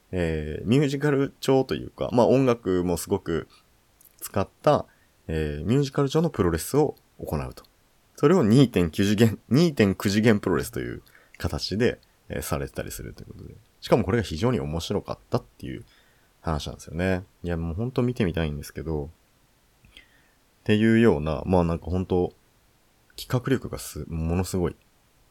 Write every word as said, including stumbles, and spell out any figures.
えー、ミュージカル調というか、まあ音楽もすごく使った、えー、ミュージカル調のプロレスを行うと。それを にてんきゅう 次元、にてんきゅう 次元プロレスという形で、えー、されてたりするということで。しかもこれが非常に面白かったっていう話なんですよね。いやもうほんと見てみたいんですけど、っていうような、まあなんかほんと、企画力がす、ものすごい